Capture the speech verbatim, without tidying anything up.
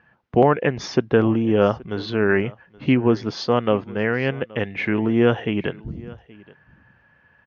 Born in Sedalia, Missouri, he was the son of Marion and Julia Hayden.